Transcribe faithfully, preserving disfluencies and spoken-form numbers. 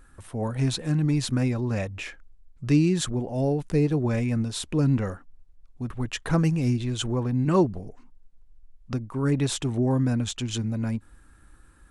for his enemies may allege. These will all fade away in the splendor with which coming ages will ennoble the greatest of war ministers in the nineteenth.